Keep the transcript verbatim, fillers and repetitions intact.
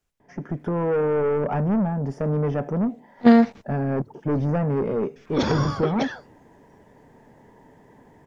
Je suis plutôt euh, anime, hein, dessin animé japonais. Mm. Euh, donc le design est, est, est, est différent.